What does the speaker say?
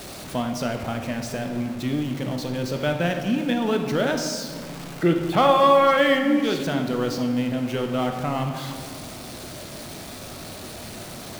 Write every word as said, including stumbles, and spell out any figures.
Fineside Podcast that we do. You can also hit us up at that email address. Good times. Good times at Wrestling Mayhem Show dot com.